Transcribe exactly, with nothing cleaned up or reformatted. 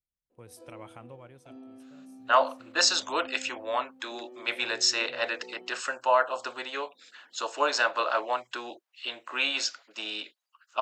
pues trabajando varios artistas. Now, this is good if you want to maybe, let's say, edit a different part of the video. So for example, I want to increase the